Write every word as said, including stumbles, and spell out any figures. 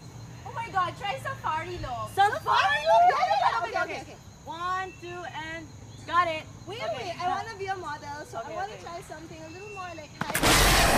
Oh my God, try safari look. Safari look? Yeah, yeah, yeah. Okay, okay, okay. One, two, and got it. Wait, okay. wait. I want to be a model, so okay, I want to okay. try something a little more like high.